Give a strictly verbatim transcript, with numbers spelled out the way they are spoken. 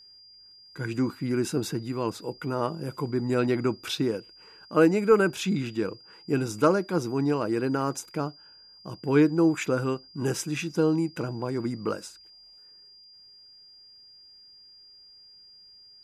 Každou chvíli jsem se díval z okna, jako by měl někdo přijet. Ale nikdo nepřijížděl, jen zdaleka zvonila jedenáctka a pojednou šlehl neslyšitelný tramvajový blesk.